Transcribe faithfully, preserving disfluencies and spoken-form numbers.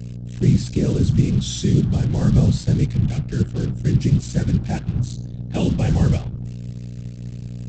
Freescale is being sued by Marvell Semiconductor for infringing seven patents held by Marvell.